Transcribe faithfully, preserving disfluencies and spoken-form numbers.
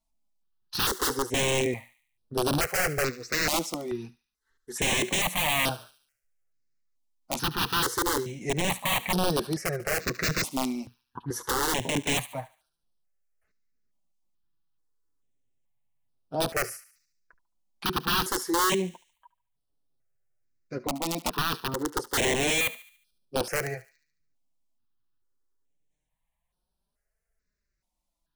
pues desde, desde muy joven me gustaba eso y, y se dedicamos a hacer por todo eso y en una escuela que es muy difícil entrar porque es mi, mi superior de cuenta esta. Ah, pues, ¿qué te parece si te acompaño a tocar los favoritos para ver la serie?